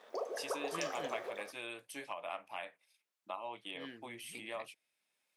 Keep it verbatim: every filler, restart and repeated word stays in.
其实这安排可能是最好的安排，然后也不需要去